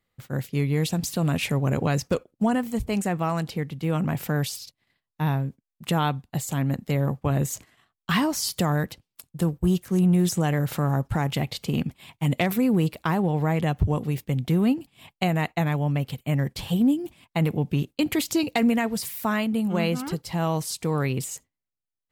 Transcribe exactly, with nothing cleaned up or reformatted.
for a few years. I'm still not sure what it was, but one of the things I volunteered to do on my first uh, job assignment there was I'll start the weekly newsletter for our project team. And every week I will write up what we've been doing, and I, and I will make it entertaining, and it will be interesting. I mean, I was finding ways mm-hmm. to tell stories